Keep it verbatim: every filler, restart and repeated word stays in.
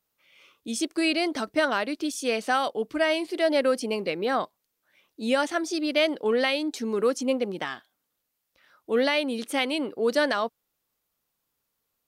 이십구 일은 덕평 알유티씨에서 오프라인 수련회로 진행되며 이어 삼십 일엔 온라인 줌으로 진행됩니다. 온라인 일 차는 오전 아홉